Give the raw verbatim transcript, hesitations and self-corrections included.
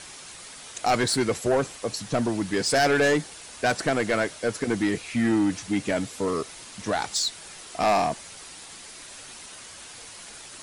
Obviously, the fourth of September would be a Saturday. That's kind of gonna that's gonna be a huge weekend for drafts. Uh,